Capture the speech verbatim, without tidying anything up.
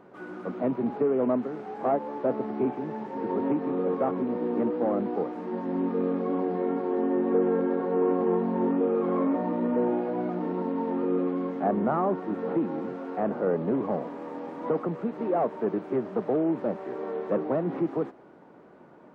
From engine serial numbers, parts, specifications, to procedures for docking in foreign ports. And now to sea and her new home. So completely outfitted is the bold venture that when she puts